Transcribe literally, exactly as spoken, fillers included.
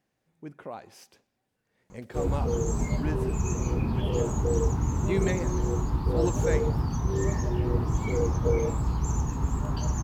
with Christ and come up risen with Him. New man, full of faith.